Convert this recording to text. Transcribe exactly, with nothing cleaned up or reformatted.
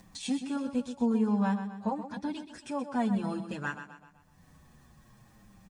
宗教的効用は本カトリック教会においては